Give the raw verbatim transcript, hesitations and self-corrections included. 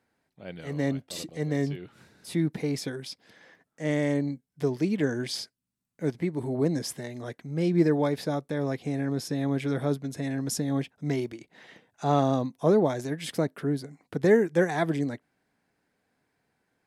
I know. And then t- and then too. two Pacers. And the leaders, or the people who win this thing, like maybe their wife's out there like handing them a sandwich, or their husband's handing them a sandwich, maybe. Um, otherwise, they're just like cruising. But they're they're averaging like